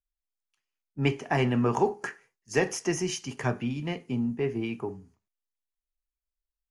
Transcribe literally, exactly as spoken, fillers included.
Mit einem Ruck setzte sich die Kabine in Bewegung.